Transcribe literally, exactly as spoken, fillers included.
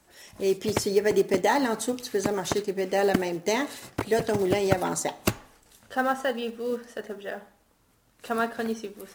Et puis, il y avait des pédales en dessous, puis tu faisais marcher tes pédales en même temps. Puis là, ton moulin, il avançait. Comment saviez-vous cet objet? Comment connaissez-vous